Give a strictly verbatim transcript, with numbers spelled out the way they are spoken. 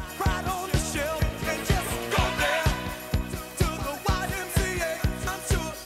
Right on the shelf and just go there to the Y M C A. I'm sure